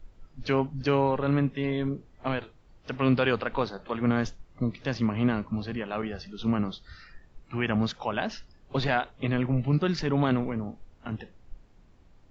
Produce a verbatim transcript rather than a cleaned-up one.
Yo, yo realmente, a ver, te preguntaría otra cosa. ¿Tú alguna vez como que te has imaginado cómo sería la vida si los humanos tuviéramos colas? O sea, en algún punto el ser humano, bueno, ante